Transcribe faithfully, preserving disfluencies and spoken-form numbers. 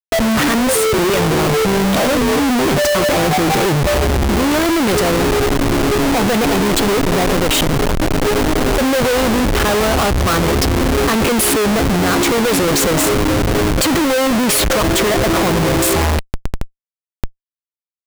Hans Leander, every minute of every day, we are in the middle of an energy revolution. From the way we power our planet and consume natural resources, to the way we structure economies.